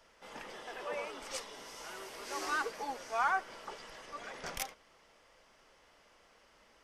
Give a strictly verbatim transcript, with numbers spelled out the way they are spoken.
Kom maar, opa.